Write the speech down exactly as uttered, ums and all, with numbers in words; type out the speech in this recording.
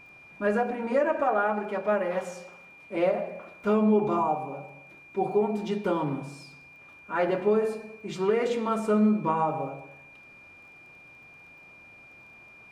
Mas a primeira palavra que aparece é Tamobhava, por conta de Tamas. Aí depois, Shleshmasanbhava,